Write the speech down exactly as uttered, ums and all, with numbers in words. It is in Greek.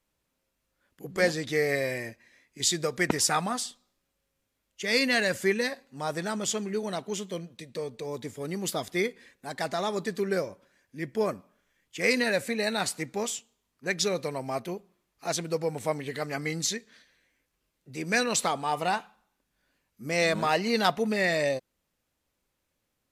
που παίζει και η συντοπίτησά μας. Και είναι ρε φίλε, μα δυνάμεσό μου λίγο να ακούσω το, το, το, το, τη φωνή μου στα αυτή, να καταλάβω τι του λέω. Λοιπόν, και είναι ρε φίλε ένας τύπος, δεν ξέρω το όνομά του, άσε μην το πω μου φάμε και κάμια μήνυση, ντυμένος στα μαύρα, με ναι. μαλλί να πούμε